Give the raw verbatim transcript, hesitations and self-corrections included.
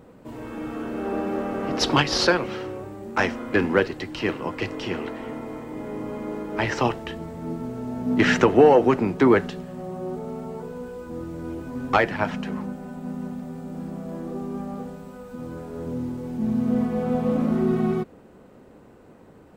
It's myself I've been ready to kill or get killed. I thought if the war wouldn't do it, I'd have to.